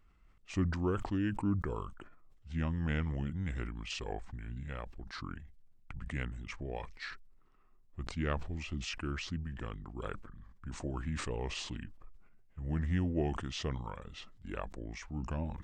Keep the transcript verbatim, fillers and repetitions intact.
So directly it grew dark, the young man went and hid himself near the apple tree to begin his watch. But the apples had scarcely begun to ripen before he fell asleep, and when he awoke at sunrise, the apples were gone.